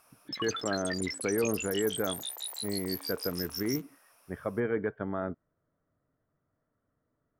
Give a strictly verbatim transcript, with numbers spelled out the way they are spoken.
שפע הניסיון והידע שאתה מביא. נחבר רגע את המאזינים.